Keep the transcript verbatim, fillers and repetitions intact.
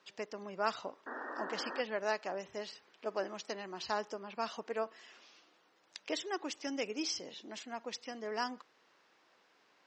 respeto muy bajo, aunque sí que es verdad que a veces lo podemos tener más alto, más bajo, pero que es una cuestión de grises, no es una cuestión de blanco.